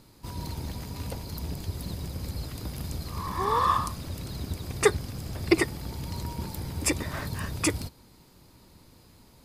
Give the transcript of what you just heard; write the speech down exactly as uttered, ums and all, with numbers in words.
这这这这